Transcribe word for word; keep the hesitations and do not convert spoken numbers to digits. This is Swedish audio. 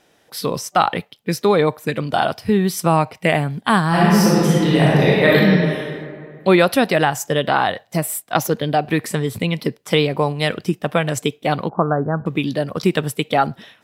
så stark. Det står ju också i de där att hur svag det än är så betyder det att du är gravid. Och jag tror att jag läste det där test, alltså den där bruksanvisningen typ tre gånger och tittade på den där stickan och kollade igen på bilden och tittade på stickan